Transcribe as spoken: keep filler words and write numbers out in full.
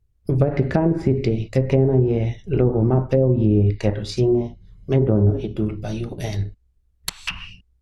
Vatican City keken aye lobo ma pe oyie keto cinge me donyo i dul pa U N